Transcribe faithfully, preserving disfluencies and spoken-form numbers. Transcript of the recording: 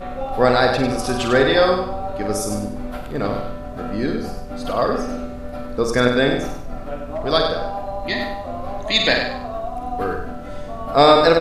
We're on iTunes and Stitcher Radio. Give us some, you know, reviews, stars, those kind of things. We like that. Yeah. Feedback. Word. Um, and